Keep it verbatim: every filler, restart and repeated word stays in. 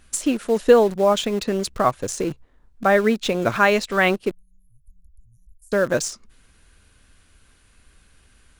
He fulfilled Washington's prophecy by reaching the highest rank in service.